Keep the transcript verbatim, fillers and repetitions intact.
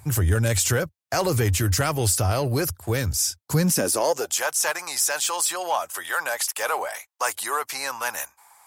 For your next trip, elevate your travel style with Quince. Quince has all the jet-setting essentials you'll want for your next getaway, like European linen,